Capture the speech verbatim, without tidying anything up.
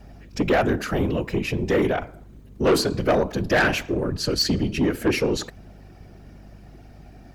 To gather train location data, LOSA developed a dashboard so C V G officials